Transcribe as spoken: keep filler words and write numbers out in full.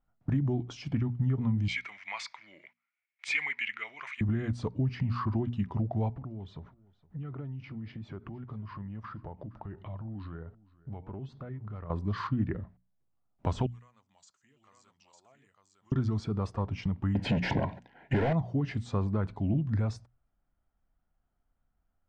прибыл с четырехдневным визитом в Москву. Темой переговоров является очень широкий круг вопросов, не ограничивающийся только нашумевшей покупкой оружия. Вопрос стоит гораздо шире. Посол Ирана в Москве Казем Джалали выразился достаточно поэтично. Иран хочет создать клуб для